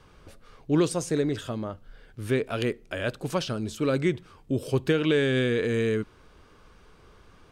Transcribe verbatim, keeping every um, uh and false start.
הוא לא סע למלחמה, והרי היה תקופה שניסו להגיד, הוא חותר ל...